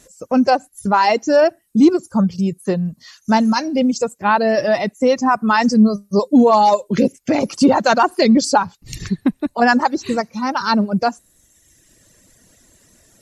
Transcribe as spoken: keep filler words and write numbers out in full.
Und das zweite, Liebeskomplizin. Mein Mann, dem ich das gerade äh, erzählt habe, meinte nur so, wow, Respekt, wie hat er das denn geschafft? Und dann habe ich gesagt, keine Ahnung. Und das